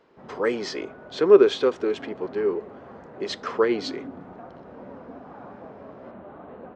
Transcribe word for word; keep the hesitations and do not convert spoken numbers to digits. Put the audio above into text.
crazy. Some of the stuff those people do is crazy.